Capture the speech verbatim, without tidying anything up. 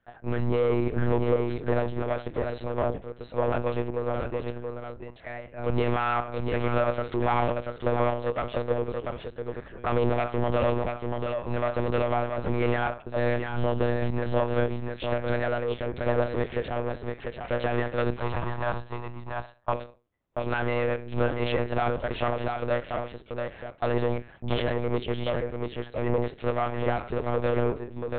Mniej, mniej wyraźna się wyraźna słowa gorzej wyglądała, gorzej wyglądała zdjęcia. Nie ma, nie wyglądała zastudowana, zastudowana, że tam się tego, tam się tego mamy innowacje modelowe, innowacje modelowe, innowacje modelowe, zmienia, zmienia, mody, nowe, inne przełożenia, dalej się wypełniała sobie krzyczalne, sobie krzyczalne, tradycyjny biznes, od Znamie, znamie się zdały, tak samo zdały, tak samo się sprzedaje, ale jeżeli dzisiaj nie robicie, dzisiaj nie robicie, to nie będzie sprzedawany, ja sprzedawany